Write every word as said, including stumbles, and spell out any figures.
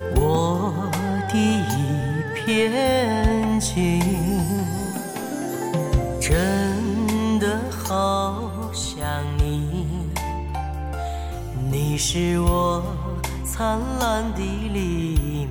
我的一片情，真的好想你，你是我灿烂的黎明。